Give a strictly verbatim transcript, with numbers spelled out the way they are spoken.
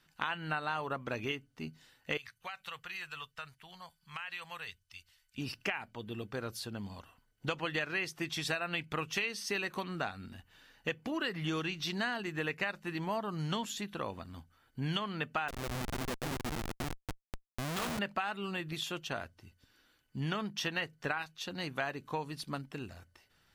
Anna Laura Braghetti e il quattro aprile dell'ottantuno Mario Moretti, il capo dell'Operazione Moro. Dopo gli arresti ci saranno i processi e le condanne. Eppure gli originali delle carte di Moro non si trovano. Non ne parlano, non ne parlano i dissociati. Non ce n'è traccia nei vari covi smantellati.